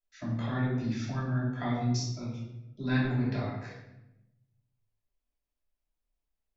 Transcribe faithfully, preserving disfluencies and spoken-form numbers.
from part of the former province of Languedoc.